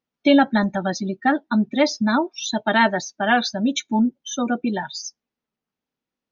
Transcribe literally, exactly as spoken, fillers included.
Té la planta basilical amb tres naus separades per arcs de mig punt sobre pilars.